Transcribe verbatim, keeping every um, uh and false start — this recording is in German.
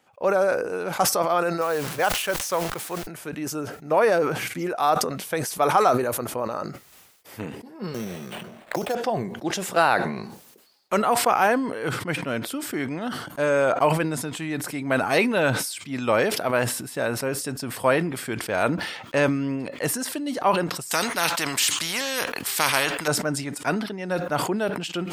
Oder hast du auf einmal eine neue Wertschätzung gefunden für diese neue Spielart und fängst Valhalla wieder von vorne an? Hm. Hm. Guter Punkt, gute Fragen. Und auch vor allem, ich möchte noch hinzufügen, äh, auch wenn das natürlich jetzt gegen mein eigenes Spiel läuft, aber es ist ja, es soll es ja zu Freuden geführt werden. Ähm, es ist, finde ich, auch interessant nach dem Spielverhalten, dass man sich jetzt antrainiert hat, nach hunderten Stunden